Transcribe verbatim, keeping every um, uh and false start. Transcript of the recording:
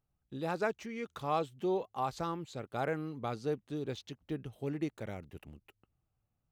لہذا چھُ یہِ خاص دۄہ آسام سرکارن باضٲبطہٕ ریٚسٹرٛکٹِڈ ہالِڈے قرار دِیُتمُت۔